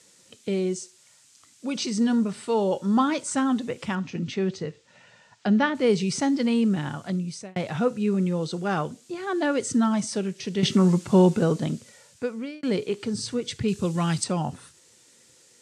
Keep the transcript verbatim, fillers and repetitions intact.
is, which is number four, might sound a bit counterintuitive. And that is, you send an email and you say, I hope you and yours are well. Yeah, I know it's nice sort of traditional rapport building, but really it can switch people right off.